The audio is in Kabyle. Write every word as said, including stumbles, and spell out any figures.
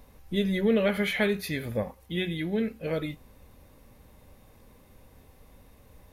Yal yiwen ɣef wacḥal i tt-yebḍa, yal yiwen ɣer yitran.